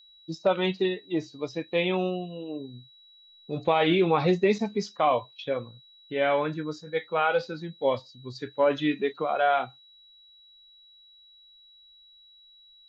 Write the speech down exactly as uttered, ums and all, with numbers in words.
Justamente isso. Você tem um, um país, uma residência fiscal, que chama, que é onde você declara seus impostos. Você pode declarar.